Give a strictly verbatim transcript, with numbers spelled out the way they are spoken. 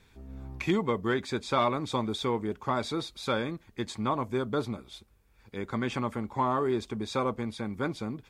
Cuba breaks its silence on the Soviet crisis, saying it's none of their business. A commission of inquiry is to be set up in Saint Vincent